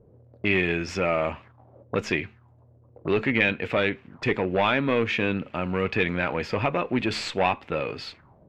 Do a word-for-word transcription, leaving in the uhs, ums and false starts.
is, uh, let's see, we look again. If I take a Y motion, I'm rotating that way. So how about we just swap those?